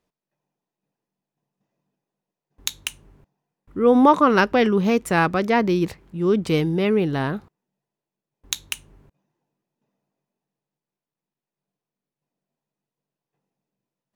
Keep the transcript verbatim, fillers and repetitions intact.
Ro mọ́kànlá pẹ̀lú ẹ̀ta àbájáde yóò jẹ́ mẹ́rìnlá.